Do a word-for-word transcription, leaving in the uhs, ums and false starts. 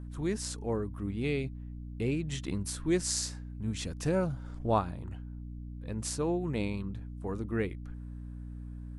Swiss or Gruyere, aged in Swiss Neuchâtel wine, and so named for the grape.